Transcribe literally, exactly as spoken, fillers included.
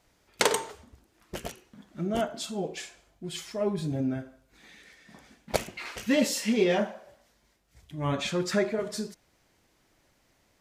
And that torch was frozen in there. This here, right, shall we take it over to